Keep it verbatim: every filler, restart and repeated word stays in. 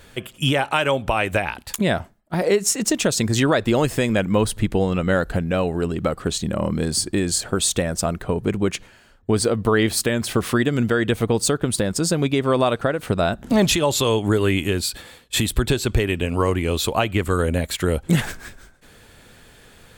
Like, yeah, I don't buy that. Yeah. It's it's interesting because you're right. The only thing that most people in America know really about Kristi Noem is is her stance on COVID, which was a brave stance for freedom in very difficult circumstances. And we gave her a lot of credit for that. And she also really is. She's participated in rodeo. So I give her an extra